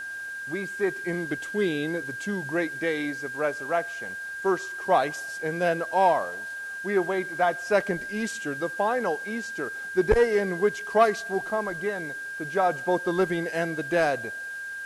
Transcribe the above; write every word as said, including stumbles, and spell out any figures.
We sit in between the two great days of resurrection, first Christ's and then ours. We await that second Easter, the final Easter, the day in which Christ will come again to judge both the living and the dead.